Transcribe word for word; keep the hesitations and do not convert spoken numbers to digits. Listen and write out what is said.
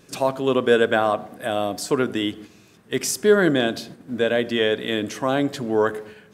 talk a little bit about uh, sort of the experiment that I did in trying to work